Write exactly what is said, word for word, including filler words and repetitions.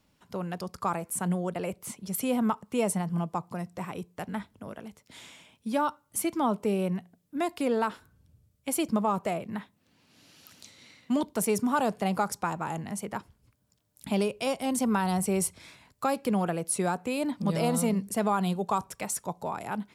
tunnetut karitsa-nuudelit. Ja siihen mä tiesin, että mun on pakko nyt tehdä itse ne nuudelit. Ja sit me oltiin mökillä ja sit mä vaan tein ne. Mutta siis mä harjoittelin kaksi päivää ennen sitä. Eli ensimmäinen siis kaikki nuudelit syötiin, mutta Joo. ensin se vaan niinku katkesi koko ajan.